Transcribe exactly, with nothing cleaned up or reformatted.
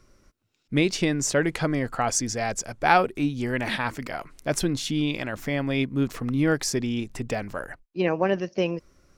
Mei Qian started coming across these ads about a year and a half ago. That's when she and her family moved from New York City to Denver. You know, one of the things